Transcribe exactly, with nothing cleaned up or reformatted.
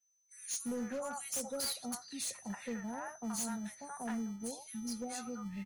Le joueur provoque ensuite un cheval en ramassant à nouveau divers objets.